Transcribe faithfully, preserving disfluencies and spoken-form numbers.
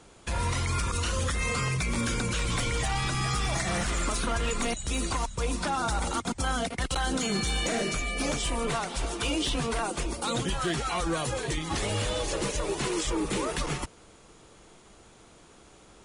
Maswali mengi kwa waita, ana hela nyingi. Ni shingapi, ni shingapi. D J Arab King.